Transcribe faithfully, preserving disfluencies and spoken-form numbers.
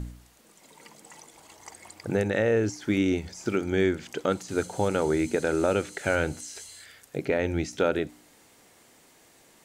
And then as we sort of moved onto the corner where you get a lot of currents, again we started